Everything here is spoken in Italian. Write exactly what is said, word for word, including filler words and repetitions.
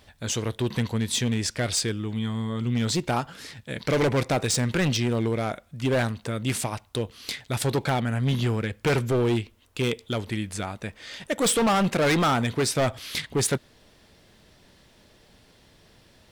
eh, soprattutto in condizioni di scarse lumino- luminosità, eh, però ve lo portate sempre in giro, allora diventa di fatto la fotocamera migliore per voi che la utilizzate. E questo mantra rimane, questa, questa